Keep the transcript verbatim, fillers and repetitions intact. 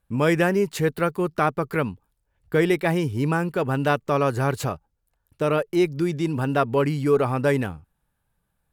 मैदानी क्षेत्रको तापक्रम कहिलेकाहीँ हिमाङ्कभन्दा तल झर्छ, तर एक दुई दिनभन्दा बढी यो रहँदैन।